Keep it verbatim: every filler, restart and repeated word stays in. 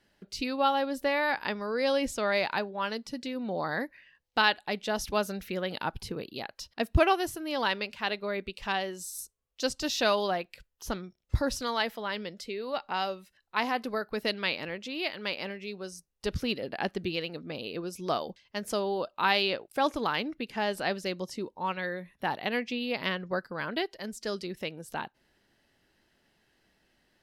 Too, while I was there, I'm really sorry. I wanted to do more, but I just wasn't feeling up to it yet. I've put all this in the alignment category because just to show like some personal life alignment too, of I had to work within my energy, and my energy was depleted at the beginning of May. It was low. And so I felt aligned because I was able to honor that energy and work around it and still do things that